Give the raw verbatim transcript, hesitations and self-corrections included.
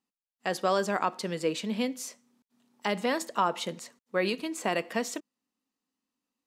as well as our optimization hints, advanced options where you can set a custom